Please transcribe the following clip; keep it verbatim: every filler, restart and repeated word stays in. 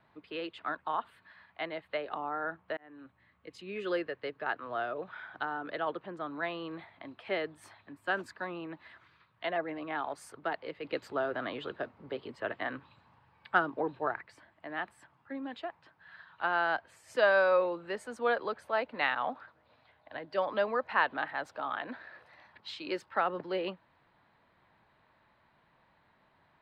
pH aren't off, and if they are, then it's usually that they've gotten low. Um, it all depends on rain and kids and sunscreen and everything else, but if it gets low, then I usually put baking soda in, um, or borax, and that's pretty much it. Uh, so this is what it looks like now, and I don't know where Padma has gone. She is probably